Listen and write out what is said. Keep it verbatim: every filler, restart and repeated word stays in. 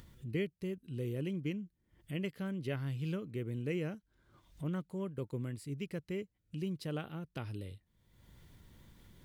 Date ᱛᱮᱫ ᱞᱟᱹᱭ ᱟᱹᱞᱤᱧ ᱵᱤᱱ ᱮᱸᱰᱮᱠᱷᱟᱱ ᱡᱟᱦᱟᱸ ᱦᱤᱞᱳᱜ ᱜᱮᱵᱮᱱ ᱞᱟᱹᱭᱟ ᱚᱱᱟ ᱠᱚ ᱰᱚᱠᱳᱢᱮᱱᱴᱥ ᱤᱫᱤ ᱠᱟᱛᱮᱜ ᱞᱤᱧ ᱪᱟᱞᱟᱜᱼᱟ ᱛᱟᱦᱞᱮ᱾